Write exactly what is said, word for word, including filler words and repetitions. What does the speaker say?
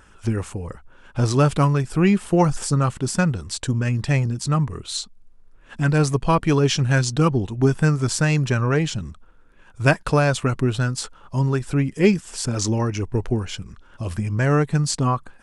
therefore, has left only three-fourths enough descendants to maintain its numbers. And as the population has doubled within the same generation, that class represents only three-eighths as large a proportion of the American stock